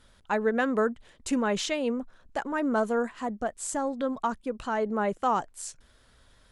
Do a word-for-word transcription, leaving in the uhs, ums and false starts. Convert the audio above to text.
I remembered, to my shame, that my mother had but seldom occupied my thoughts.